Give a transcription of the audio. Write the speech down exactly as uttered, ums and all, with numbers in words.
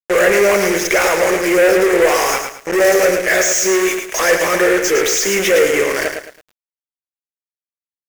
For anyone who's got one of the older uh, Roland S C five hundreds or C J unit,